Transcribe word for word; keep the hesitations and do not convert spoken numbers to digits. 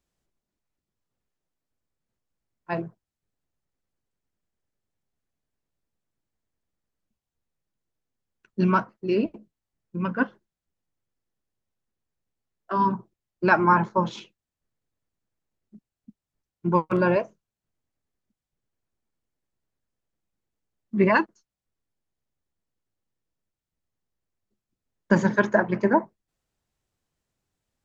حلو. الم... ليه؟ المجر. اه. لا، ما اعرفهاش. بولاريس. بجد؟ انت سافرت قبل كده؟